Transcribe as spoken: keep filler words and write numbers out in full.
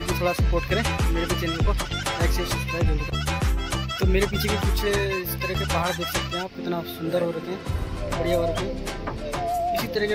थोड़ा सपोर्ट करें मेरे भी चैनल को, लाइक से सब्सक्राइब जरूर करें। तो मेरे पीछे भी कुछ इस तरह के पहाड़ देख सकते हैं आप, कितना सुंदर हो रखे हैं, बढ़िया हो रखे हैं। इसी तरह के